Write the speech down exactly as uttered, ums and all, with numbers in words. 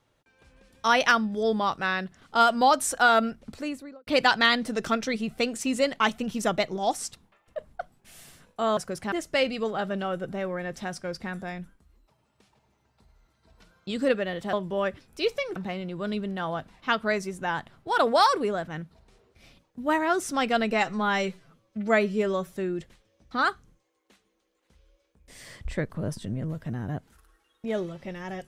I am Walmart man. Uh, mods, um, please relocate that man to the country he thinks he's in. I think he's a bit lost. Oh, Tesco's campaign. This baby will ever know that they were in a Tesco's campaign. You could have been in a Tesco boy. Do you think campaign and you wouldn't even know it? How crazy is that? What a world we live in. Where else am I gonna get my regular food? Huh? Trick question, you're looking at it. You're looking at it.